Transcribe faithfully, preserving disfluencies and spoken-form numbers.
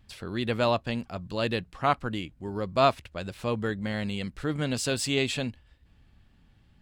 for redeveloping a blighted property were rebuffed by the Faubourg-Marigny Improvement Association.